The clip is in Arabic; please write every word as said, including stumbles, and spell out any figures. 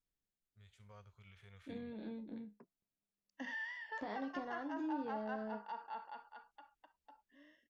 بنشوف بعض كل فين وفين. امم لا انا كان عندي آه،